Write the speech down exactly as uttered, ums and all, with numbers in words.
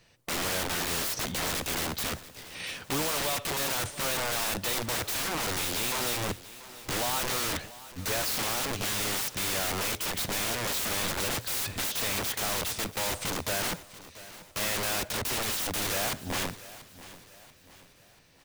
and whatever it is that you want to get into. We want to welcome in our friend uh, Dave Bartolome, healing blogger, guest on. He is the uh, Matrix Man, Mister Analytics, has changed college football for the better, and uh, continues to do that.